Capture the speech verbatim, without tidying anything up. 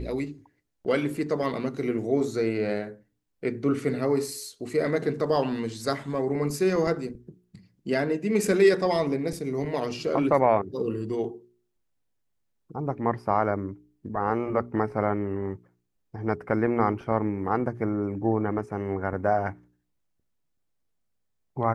قوي. وقال لي في طبعا اماكن للغوص زي آه، الدولفين هاوس، وفي اماكن طبعا مش زحمه ورومانسيه وهاديه. يعني دي مثاليه طبعا للناس اللي هم عشاق اه طبعا. الاسترخاء والهدوء. عندك مرسى علم، يبقى عندك مثلا، احنا اتكلمنا عن شرم، عندك الجونة مثلا، الغردقة.